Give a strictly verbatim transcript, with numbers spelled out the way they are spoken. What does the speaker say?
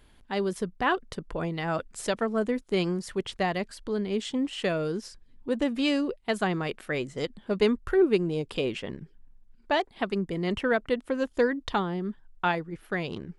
I was about to point out several other things which that explanation shows, with a view, as I might phrase it, of improving the occasion. But having been interrupted for the third time, I refrain.